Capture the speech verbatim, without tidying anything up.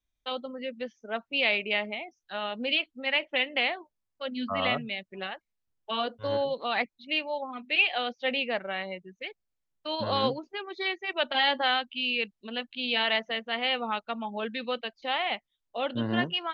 तो तो मुझे बस रफ ही आइडिया है। अ, मेरी एक मेरा एक फ्रेंड है, वो हाँ। न्यूजीलैंड में है फिलहाल। और हम्म। तो एक्चुअली वो वहाँ पे स्टडी कर रहा है जैसे। तो अ, हम्म। उसने मुझे ऐसे बताया था कि मतलब कि यार ऐसा ऐसा है, वहाँ का माहौल भी बहुत अच्छा है। और दूसरा हम्म। कि वहाँ